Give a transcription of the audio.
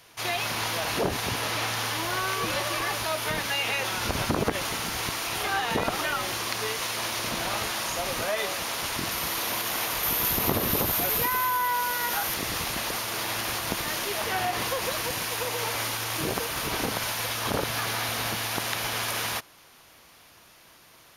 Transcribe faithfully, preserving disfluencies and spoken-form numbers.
Straight? Yeah. Oh, my finger's so burnt, my edge. No, no. No!